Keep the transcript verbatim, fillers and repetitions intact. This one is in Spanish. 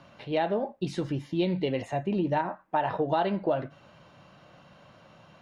y suficiente versatilidad para jugar en cualquier